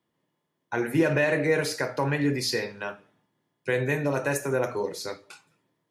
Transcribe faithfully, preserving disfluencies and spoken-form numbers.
Al via Berger scattò meglio di Senna, prendendo la testa della corsa.